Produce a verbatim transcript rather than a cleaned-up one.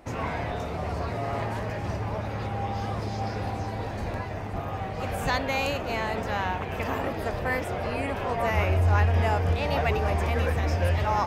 It's Sunday, and uh, God, it's the first beautiful day, so I don't know if anybody went to any sessions at all.